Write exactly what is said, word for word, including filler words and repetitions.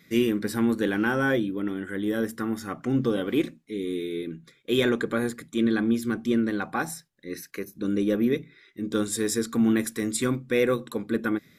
Sí, empezamos de la nada y bueno, en realidad estamos a punto de abrir. Eh, ella lo que pasa es que tiene la misma tienda en La Paz, es que es donde ella vive, entonces es como una extensión, pero completamente.